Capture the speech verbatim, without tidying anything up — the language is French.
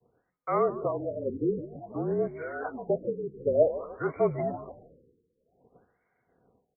un par là, deux, douze, quatre-vingt-trois, deux cent dix.